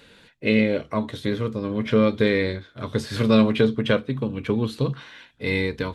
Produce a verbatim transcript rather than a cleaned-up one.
Eh, aunque estoy disfrutando mucho de, aunque estoy disfrutando mucho de escucharte y con mucho gusto, eh, tengo